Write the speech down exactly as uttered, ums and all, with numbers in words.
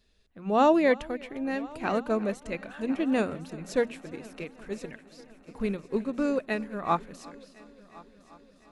And while we are torturing them, Calico must take a hundred gnomes and search for the escaped prisoners, the Queen of Oogaboo and her officers.